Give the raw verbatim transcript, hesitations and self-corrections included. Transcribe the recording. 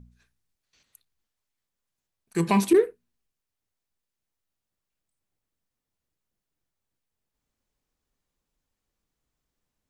Que penses-tu?